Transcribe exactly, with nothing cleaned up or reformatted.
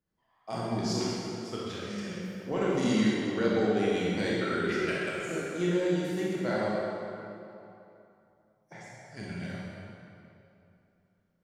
Obviously. Such as? One of the rebel-leaning papers, but, Yes. you know, you think about I don't know.